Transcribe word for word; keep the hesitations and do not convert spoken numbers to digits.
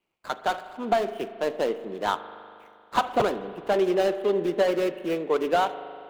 각각 한 발씩 발사했습니다. 합참은 북한이 이날 쏜 미사일의 비행거리가